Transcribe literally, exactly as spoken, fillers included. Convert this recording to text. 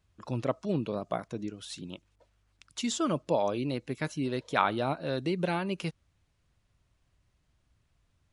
il contrappunto da parte di Rossini. Ci sono poi nei Peccati di vecchiaia eh, dei brani che